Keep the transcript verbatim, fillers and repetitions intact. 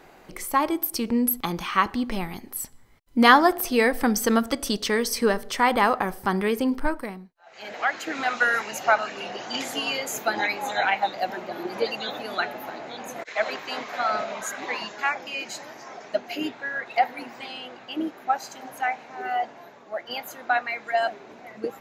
excited students, and happy parents. Now let's hear from some of the teachers who have tried out our fundraising program. And Art to Remember was probably the easiest fundraiser I have ever done. It didn't even feel like a fundraiser. Everything comes pre-packaged, the paper, everything, any questions I had were answered by my rep with